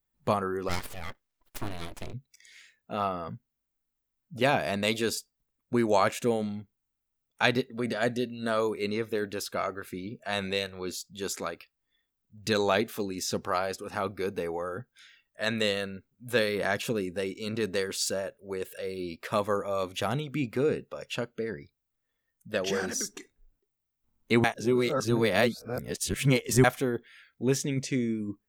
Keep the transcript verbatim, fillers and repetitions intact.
Bonnaroo left out twenty nineteen. Um, yeah, and they just we watched them. I did we I didn't know any of their discography, and then was just like delightfully surprised with how good they were. And then they actually they ended their set with a cover of Johnny B. Good by Chuck Berry. That Johnny was it was after listening to